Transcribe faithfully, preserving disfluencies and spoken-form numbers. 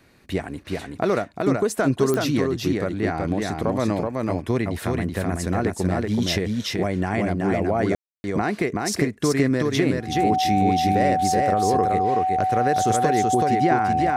Piani, piani. Allora, allora in questa antologia, antologia di cui parliamo, di cui parliamo si, trovano, si trovano autori di fama internazionale come Adichie, Y nine, Abulawayo, ma anche, ma anche scrittori, scrittori emergenti, emergenti, voci, voci diverse, diverse tra loro, tra loro che attraverso, attraverso storie quotidiane, quotidiane